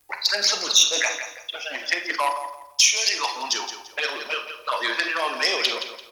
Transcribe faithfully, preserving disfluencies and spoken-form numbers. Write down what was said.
参差不齐的感觉，就是有些地方缺这个红酒，还有有没有到有些地方没有这个